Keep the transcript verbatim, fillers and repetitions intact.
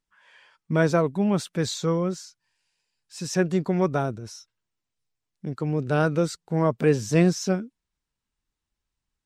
Mas algumas pessoas se sentem incomodadas, incomodadas com a presença